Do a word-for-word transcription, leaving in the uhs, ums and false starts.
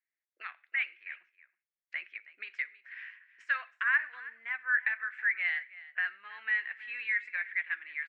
Oh, thank you. Thank you. Me too. So I will never, ever forget that moment a few years ago. I forget how many years